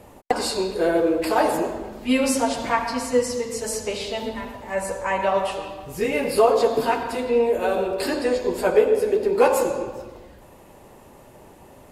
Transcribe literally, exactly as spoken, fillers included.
ähm, Kreisen view such practices with suspicion as idolatry. Sehen solche Praktiken ähm, kritisch und verbinden sie mit dem Götzendienst.